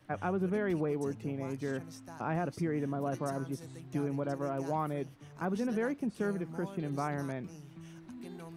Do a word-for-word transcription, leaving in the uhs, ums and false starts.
I, I was a very wayward teenager. I had a period in my life where I was just doing whatever I wanted. I was in a very conservative Christian environment.